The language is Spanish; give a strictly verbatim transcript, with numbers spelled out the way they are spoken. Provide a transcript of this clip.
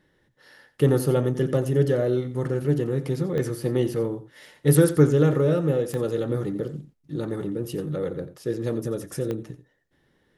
Que no solamente el pan, sino ya el borde relleno de queso, eso se me hizo, eso después de la rueda me, se me hace la mejor, inver- la mejor invención, la verdad. Se, se me se me hace excelente.